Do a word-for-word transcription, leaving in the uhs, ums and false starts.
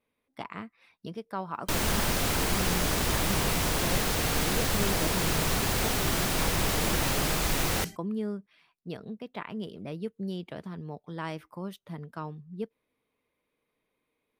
cả những cái câu hỏi của cũng như những cái trải nghiệm để giúp Nhi trở thành một life coach thành công, giúp